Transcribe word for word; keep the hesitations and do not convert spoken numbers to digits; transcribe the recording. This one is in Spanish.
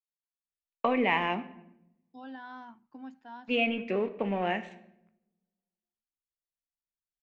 Hola, Hola, ¿cómo estás? bien, ¿y tú? ¿Cómo vas?